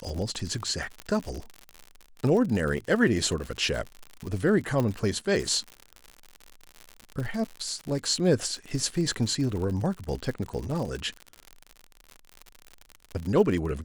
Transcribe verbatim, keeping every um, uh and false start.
almost his exact double. An ordinary, everyday sort of a chap, with a very commonplace face. Perhaps, like Smith's, his face concealed a remarkable technical knowledge. But nobody would have